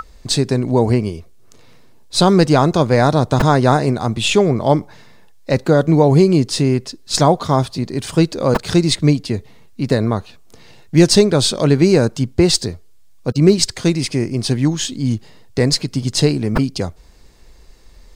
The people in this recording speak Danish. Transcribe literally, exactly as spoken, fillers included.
til Den Uafhængige. Sammen med de andre værter, der har jeg en ambition om at gøre Den Uafhængige til et slagkraftigt, et frit og et kritisk medie i Danmark. Vi har tænkt os at levere de bedste og de mest kritiske interviews i danske digitale medier.